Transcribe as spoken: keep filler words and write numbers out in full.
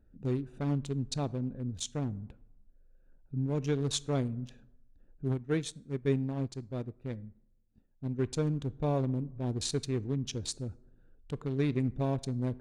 the Fountain Tavern in the Strand, and Roger Lestrange, who had recently been knighted by the King and returned to Parliament by the city of Winchester, took a leading part in their